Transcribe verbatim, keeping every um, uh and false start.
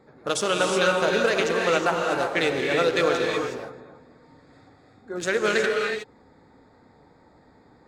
رسول الله موږ ته تعلیم راکړي چې موږ الله ادا کړی دی هغه دی وجه کوم شری باندې